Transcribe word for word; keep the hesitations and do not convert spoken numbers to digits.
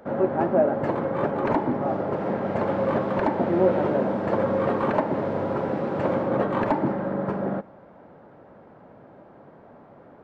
会弹出来了，啊，最后弹出来了。